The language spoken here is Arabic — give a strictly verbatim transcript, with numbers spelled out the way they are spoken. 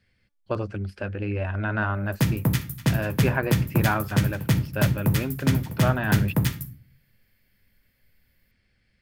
الخطط المستقبلية، يعني أنا عن نفسي آآ في حاجات كتيرة عاوز أعملها في المستقبل، ويمكن من كترها أنا يعني مش